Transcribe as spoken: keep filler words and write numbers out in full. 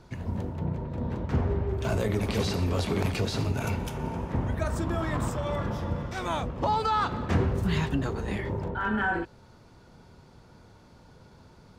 Now they're gonna kill some of us, we're gonna kill some of them. We got civilians, Sarge! Come on! Hold up! What happened over there? I'm not